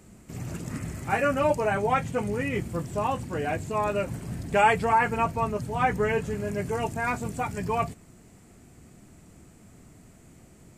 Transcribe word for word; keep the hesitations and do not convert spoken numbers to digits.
I don't know, but I watched them leave from Salisbury. I saw the guy driving up on the flybridge, and then the girl passed him something to go up.